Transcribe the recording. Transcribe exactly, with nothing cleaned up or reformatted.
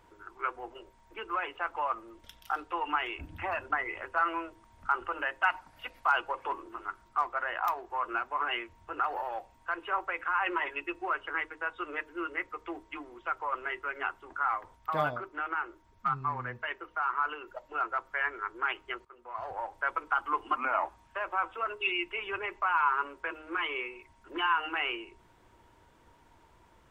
ระบบยึดไว้ซะก่อนอันตัวใหม่แค่ใหม่จังอันเพิ่นได้ตัดสิบปลายกว่าต้นนั่นน่ะเอาก็ได้เอาก่อนนะบ่ให้เพิ่นเอาออกคันสิเอาไปขายใหม่นี่ดีกว่าสิให้ประชาชนเฮ็ดฮื้อเฮ็ดกระตุกอยู่ซะก่อนในตัวหยาดสู่ข้าวเอาคิดแนวนั้นเอาได้ไปปรึกษาหารือกับเมืองกับแปลงหันใหม่ยังเพิ่นบ่เอาออกแต่เพิ่นตัดลบหมดแล้วแต่ภาคส่วนที่ที่อยู่ในป่าหันเป็นไม้ย่างไม้